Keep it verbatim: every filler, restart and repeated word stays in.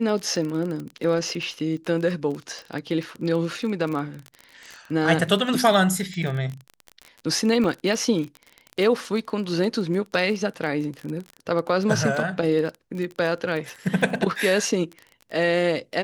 final de semana, eu assisti Thunderbolt, aquele f- novo filme da Marvel, Ai, tá na, todo mundo no, falando desse filme. no cinema. E assim, eu fui com duzentos mil pés atrás, entendeu? Tava quase uma Aham. centopeia de pé atrás. Porque assim, é, é